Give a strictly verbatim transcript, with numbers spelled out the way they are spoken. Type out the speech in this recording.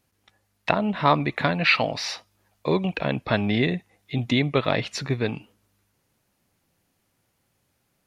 Dann haben wir keine Chance, irgendein Panel in dem Bereich zu gewinnen.